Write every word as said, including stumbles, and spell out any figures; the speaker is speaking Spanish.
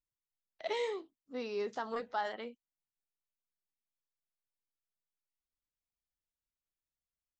Sí, está muy padre.